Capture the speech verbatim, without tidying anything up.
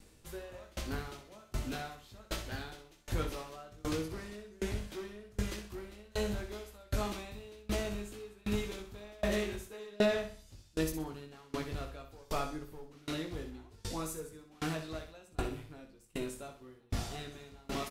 Now, now, shut down. Cause all I do is grin, grin, grin, grin, grin. And the girls start coming in, and this isn't even fair. Hey, to stay there. Next morning, now I'm waking up, got four or five beautiful women laying with me. One says, good morning, how'd you like last night? And I just can't stop breathing. And man, I'm